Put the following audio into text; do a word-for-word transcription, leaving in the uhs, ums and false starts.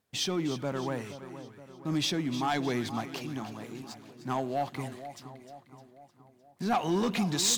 show you a better way. Let me show you my ways, my kingdom ways, and I'll walk in it. He's not looking to